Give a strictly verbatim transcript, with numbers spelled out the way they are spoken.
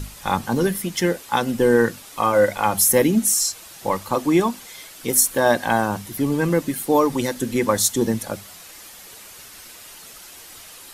Um, another feature under our uh, settings for Cogwheel is that uh, if you remember before, we had to give our student a